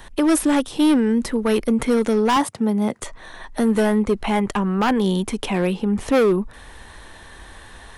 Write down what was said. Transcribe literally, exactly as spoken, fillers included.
It was like him to wait until the last minute and then depend on money to carry him through.